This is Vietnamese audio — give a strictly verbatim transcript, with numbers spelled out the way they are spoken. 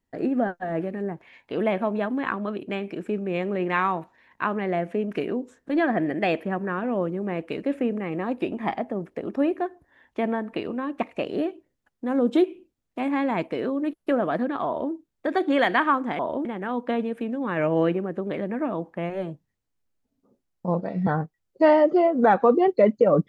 Ý về, cho nên là kiểu làm không giống mấy ông ở Việt Nam kiểu phim mì ăn liền đâu. Ông này làm phim kiểu thứ nhất là hình ảnh đẹp thì không nói rồi, nhưng mà kiểu cái phim này nó chuyển thể từ tiểu thuyết á, cho nên kiểu nó chặt chẽ, nó logic. Cái thế là kiểu nói chung là mọi thứ nó ổn. Tất tất nhiên là nó không thể ổn là nó ok như phim nước ngoài rồi, nhưng mà tôi nghĩ là nó rất là ok. Ồ vậy hả? Thế thế bà có biết cái tiểu